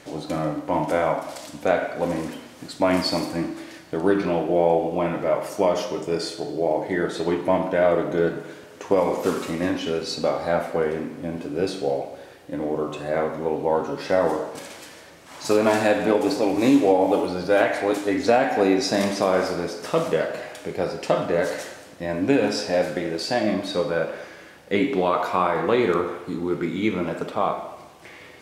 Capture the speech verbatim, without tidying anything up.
was going to bump out. In fact, let me explain something. The original wall went about flush with this wall here, so we bumped out a good twelve, thirteen inches, about halfway in, into this wall, in order to have a little larger shower. So then I had to build this little knee wall that was exactly, exactly the same size as this tub deck, because the tub deck and this had to be the same so that eight block high later, you would be even at the top.